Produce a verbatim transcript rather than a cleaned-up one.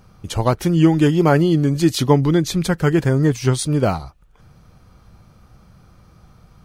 저 같은 이용객이 많이 있는지 직원분은 침착하게 대응해 주셨습니다.